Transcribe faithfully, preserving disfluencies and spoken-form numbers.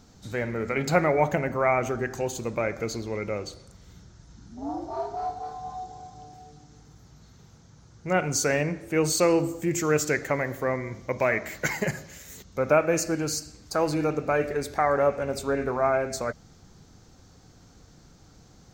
van move. Anytime I walk in the garage or get close to the bike, this is what it does. Not insane. Feels so futuristic coming from a bike. But that basically just tells you that the bike is powered up and it's ready to ride. So I